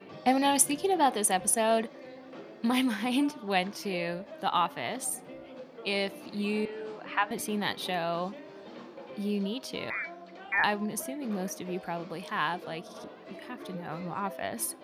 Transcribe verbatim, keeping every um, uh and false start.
And when I was thinking about this episode, my mind went to The Office. If you haven't seen that show, you need to. I'm assuming most of you probably have, like, you have to know The Office.